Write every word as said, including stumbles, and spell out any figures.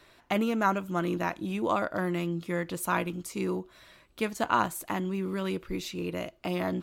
Any amount of money that you are earning, you're deciding to give to us, and we really appreciate it. And